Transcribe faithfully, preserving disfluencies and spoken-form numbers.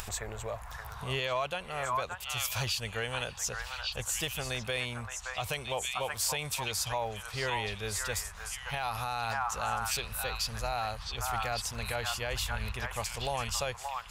soon as well. Yeah, well, I don't know yeah, about the participation agreement. It's uh, it's definitely been, I think what, what we've seen through this whole period is just how hard um, certain factions are with regard to negotiation and to get across the line. So